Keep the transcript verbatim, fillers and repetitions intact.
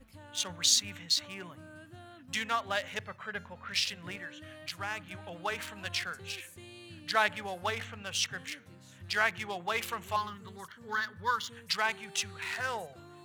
So receive his healing. Do not let hypocritical Christian leaders drag you away from the church, drag you away from the scripture, drag you away from following the Lord, or at worst, drag you to hell